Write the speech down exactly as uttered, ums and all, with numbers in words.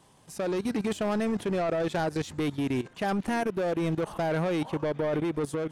سالگی دیگه شما نمیتونی آرایش ازش بگیری. کمتر داریم دخترهایی که با باربی بزرگ